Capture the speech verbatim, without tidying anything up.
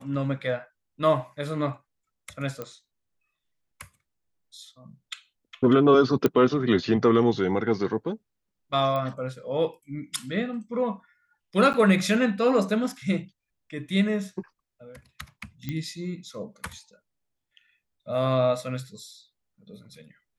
no me queda. No, esos no. Son estos. Son... Hablando de eso, ¿te parece si el siguiente hablamos de marcas de ropa? Va, va, me parece. Oh, ven, puro, pura conexión en todos los temas que, que tienes. A ver. Yeezy, Soul, aquí está. Ah, son estos. Te los enseño.